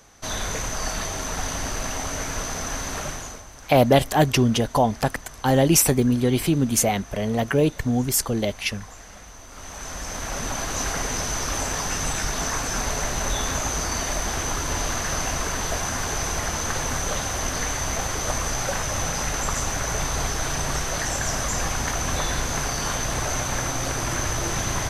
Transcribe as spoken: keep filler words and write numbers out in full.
Ebert aggiunge Contact alla lista dei migliori film di sempre nella Great Movies Collection.